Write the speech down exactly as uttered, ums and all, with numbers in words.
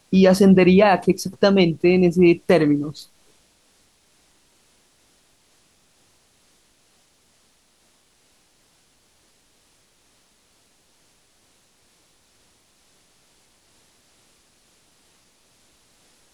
¿Y ascendería a qué exactamente en ese términos?